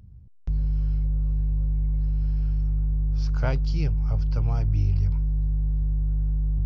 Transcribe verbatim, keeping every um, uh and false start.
с каким автомобилем?